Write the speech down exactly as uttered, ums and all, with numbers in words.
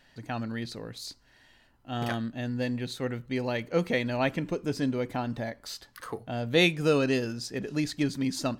a common resource. Um, yeah. And then just sort of be like, okay, no, I can put this into a context. Cool. Uh, vague though it is, it at least gives me some,